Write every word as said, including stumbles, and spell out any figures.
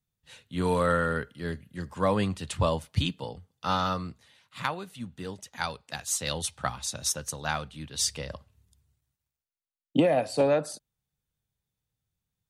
You're you're you're growing to twelve people. Um, how have you built out that sales process that's allowed you to scale? Yeah, so that's